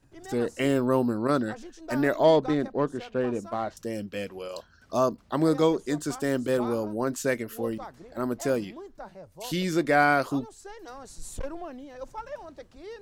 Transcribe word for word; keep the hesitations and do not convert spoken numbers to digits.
and Roman Runner, and they're all being orchestrated by Stan Bedwell. Um, I'm going to go into Stan Bedwell one second for you, and I'm going to tell you, he's a guy who